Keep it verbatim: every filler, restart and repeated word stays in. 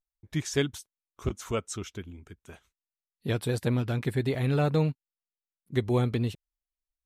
dich selbst kurz vorzustellen, bitte. Ja, zuerst einmal danke für die Einladung. Geboren bin ich